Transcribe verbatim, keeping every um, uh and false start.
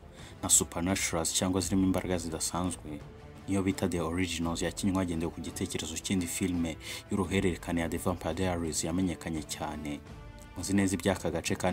na supernaturals cyangwa zirimo imbaraga zidasanzwe niyo bita The Originals yakinywa hagendewe ku gitekerezo cy'indi filme y'uruhererekane ya The Vampire Diaries yamenyekanye cyane muzi neza iby'aka gace.